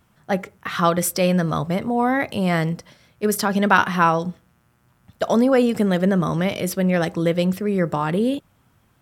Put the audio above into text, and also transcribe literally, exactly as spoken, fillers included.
like how to stay in the moment more. And it was talking about how the only way you can live in the moment is when you're like living through your body.